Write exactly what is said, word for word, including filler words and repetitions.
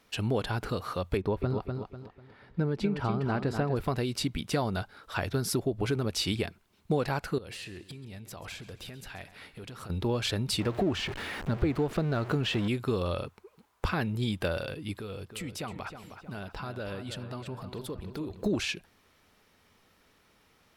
是莫扎特和贝多芬了。那么经常拿这三位放在一起比较呢，海顿似乎不是那么起眼。莫扎特是英年早逝的天才，有着很多神奇的故事。那贝多芬呢，更是一个叛逆的一个巨匠吧。那他的一生当中很多作品都有故事。